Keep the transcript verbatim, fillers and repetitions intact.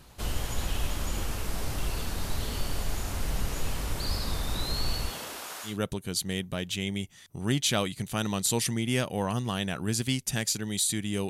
Replicas made by Jamie. Reach out. You can find him on social media or online at Rizvi Taxidermy Studio